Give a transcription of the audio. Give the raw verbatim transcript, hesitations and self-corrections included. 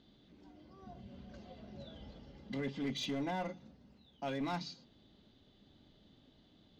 reflexionar, además,